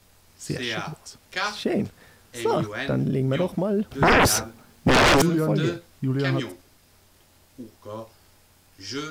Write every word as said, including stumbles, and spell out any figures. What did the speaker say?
Sehr, sehr schön aus. Schön. So, dann legen wir doch mal los. Ja, Julian, Julian hat...